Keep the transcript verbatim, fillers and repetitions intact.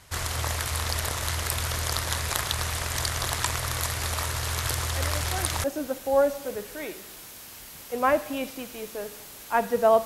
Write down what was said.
This is the forest for the tree. In my PhD thesis, I've developed